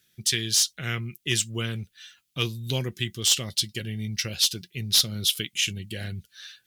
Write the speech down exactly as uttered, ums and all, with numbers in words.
is um, is when a lot of people started getting interested in science fiction again.